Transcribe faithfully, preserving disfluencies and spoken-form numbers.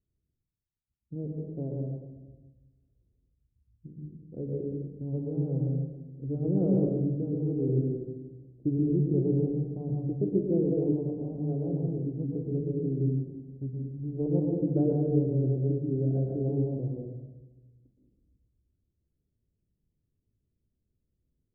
Ouais, ça ouais, j'ai j'aimerais bien, heu, j'aimerais bien avoir la possibilité un jour de qu'il y ait des musiques qui remontent, enfin, c'est peut-être le cas avec Armand Armand Gardin, mais typiquement je crois que l'année c'est où tu dis vraiment que tu te balades dans une réplique, heu, assez dense, quoi.